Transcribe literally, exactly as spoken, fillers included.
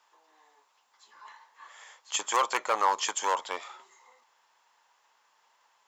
четвертый канал четвертый